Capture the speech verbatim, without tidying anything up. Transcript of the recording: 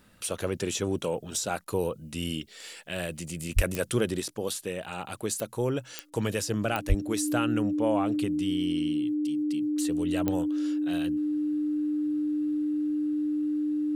So che avete ricevuto un sacco di, eh, di, di, di candidature, di risposte a, a questa call. Come ti è sembrata in quest'anno un po' anche di, di, di se vogliamo, eh,